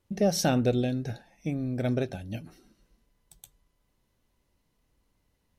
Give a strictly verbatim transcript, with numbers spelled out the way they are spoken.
a Sunderland, in Gran Bretagna.